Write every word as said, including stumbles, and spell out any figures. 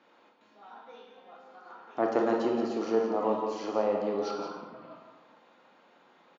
альтернативный сюжет народ живая девушка